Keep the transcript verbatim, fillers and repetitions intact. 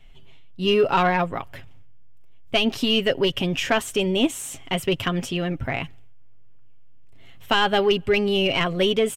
You are our rock. Thank you that we can trust in this as we come to you in prayer. Father, we bring you our leaders